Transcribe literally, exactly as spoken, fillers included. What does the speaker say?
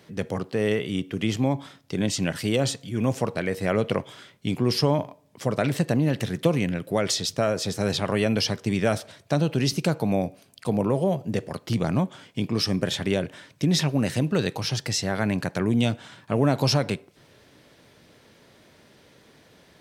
Deporte y turismo tienen sinergias y uno fortalece al otro. Incluso fortalece también el territorio en el cual se está, se está desarrollando esa actividad, tanto turística como, como luego deportiva, ¿no? Incluso empresarial. ¿Tienes algún ejemplo de cosas que se hagan en Cataluña? ¿Alguna cosa que